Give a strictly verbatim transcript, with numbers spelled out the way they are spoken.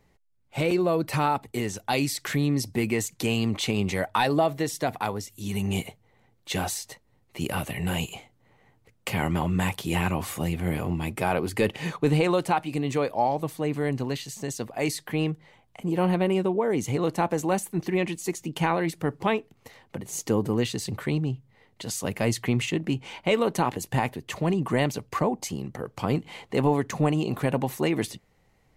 Halo Top is ice cream's biggest game changer. I love this stuff. I was eating it just the other night. The caramel macchiato flavor. Oh my God, it was good. With Halo Top, you can enjoy all the flavor and deliciousness of ice cream, and you don't have any of the worries. Halo Top has less than three hundred sixty calories per pint, but it's still delicious and creamy, just like ice cream should be. Halo Top is packed with twenty grams of protein per pint. They have over twenty incredible flavors to